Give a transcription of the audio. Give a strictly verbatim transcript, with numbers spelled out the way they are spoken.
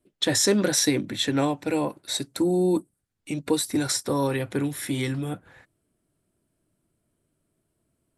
ceh sembra semplice, no, però se tu imposti la storia per un film